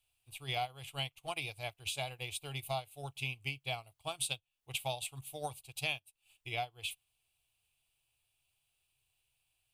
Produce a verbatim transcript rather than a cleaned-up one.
The three Irish ranked twentieth after Saturday's thirty-five fourteen beatdown of Clemson, which falls from fourth to tenth. The Irish